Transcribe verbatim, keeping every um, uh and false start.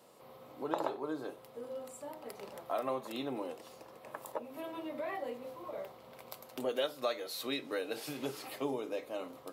What is it? What is it? The little stuff I take off. I don't know what to eat them with. You put them on your bread like before. But that's like a sweet bread. This is just cool with that kind of bread.